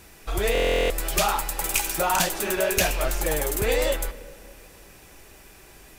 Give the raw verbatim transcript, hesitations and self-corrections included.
Whip, drop, slide to the left. I said whip.